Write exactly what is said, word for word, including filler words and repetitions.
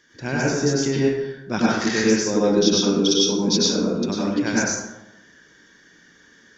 ترسی است که وقتی خرس واردشان به شما بشود تا کس